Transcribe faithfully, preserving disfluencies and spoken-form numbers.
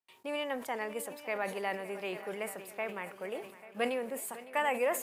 ನೀವು ನಮ್ಮ ಚಾನಲ್ಗೆ ಸಬ್ಸ್ಕ್ರೈಬ್ ಆಗಿಲ್ಲ ಅನ್ನೋದಿದ್ರೆ ಈ ಕೂಡಲೇ ಸಬ್ಸ್ಕ್ರೈಬ್ ಮಾಡ್ಕೊಳ್ಳಿ. ಬನ್ನಿ ಒಂದು ಸಕ್ಕತ್ತಾಗಿರೋ